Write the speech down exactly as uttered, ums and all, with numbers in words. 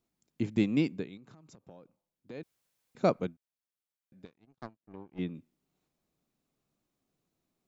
if they need the income support, then pick up a, the income flow in.